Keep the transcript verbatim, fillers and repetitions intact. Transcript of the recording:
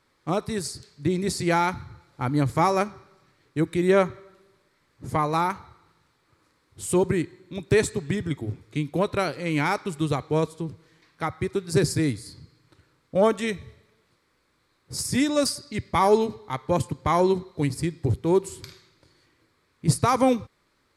Antes de iniciar a minha fala, eu queria falar sobre um texto bíblico que encontra em Atos dos Apóstolos, capítulo dezesseis, onde Silas e Paulo, apóstolo Paulo, conhecido por todos, estavam